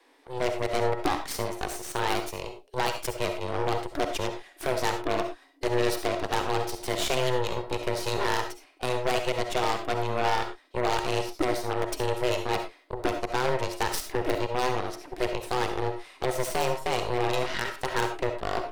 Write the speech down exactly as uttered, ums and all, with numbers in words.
live within the boxes that society like to give you and want to put you. For example, the newspaper that wanted to shame you because you had a regular job when you were you were a person on the T V, like, break the boundaries, that's completely normal, it's completely fine. And it's the same thing, you know, you have to have people